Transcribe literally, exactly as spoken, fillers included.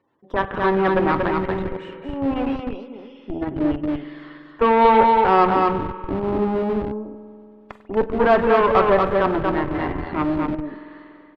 क्या कहानियाँ बना पाएंगे। तो ये पूरा जो अगस्त का महीना है हम